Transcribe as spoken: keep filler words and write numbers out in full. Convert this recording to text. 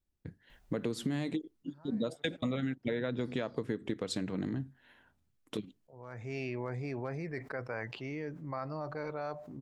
But उसमें है कि हाँ दस से यार, पंद्रह मिनट लगेगा जो कि आपको फिफ्टी परसेंट होने में। तो वही वही वही दिक्कत है कि मानो अगर आप